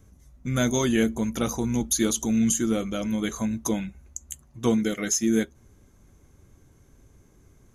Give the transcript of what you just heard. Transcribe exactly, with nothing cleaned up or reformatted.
Nagoya contrajo nupcias con un ciudadano de Hong Kong, donde reside.